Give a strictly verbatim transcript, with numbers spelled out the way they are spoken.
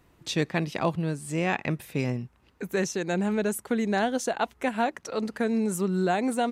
Tschö, kann ich auch nur sehr empfehlen. Sehr schön, dann haben wir das Kulinarische abgehackt und können so langsam